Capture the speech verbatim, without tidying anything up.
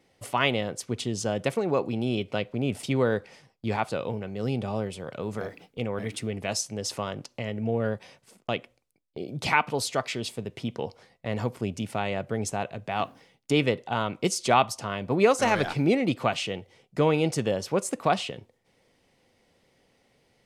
finance, which is uh, definitely what we need. Like we need fewer, you have to own a million dollars or over right. in order right. to invest in this fund, and more like capital structures for the people. And hopefully DeFi uh, brings that about. David, um, it's jobs time, but we also oh, have yeah. a community question going into this. What's the question?